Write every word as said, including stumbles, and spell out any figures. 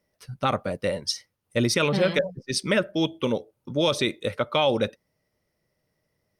tarpeet ensin. Eli siellä on selkeästi mm. siis meiltä puuttunut vuosi, ehkä kaudet